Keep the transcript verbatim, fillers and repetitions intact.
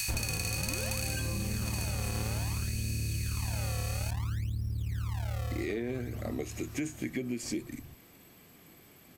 Yeah, I'm a statistic of the city.